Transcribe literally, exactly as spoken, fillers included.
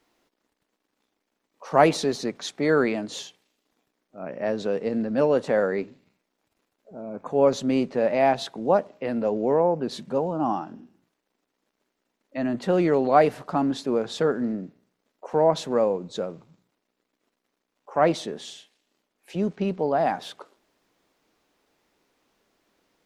crisis experience uh, as a, in the military uh, caused me to ask, what in the world is going on? And until your life comes to a certain crossroads of crisis, few people ask,